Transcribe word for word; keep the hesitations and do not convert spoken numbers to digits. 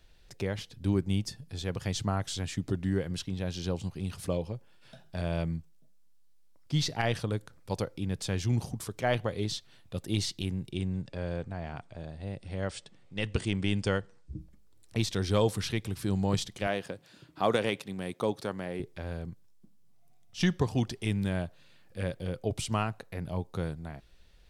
Kerst, doe het niet. Ze hebben geen smaak, ze zijn super duur en misschien zijn ze zelfs nog ingevlogen. Um, kies eigenlijk wat er in het seizoen goed verkrijgbaar is. Dat is in, in uh, nou ja, uh, herfst, net begin winter. Is er zo verschrikkelijk veel moois te krijgen. Hou daar rekening mee, kook daarmee. Um, supergoed in uh, uh, uh, op smaak en ook uh, nou ja,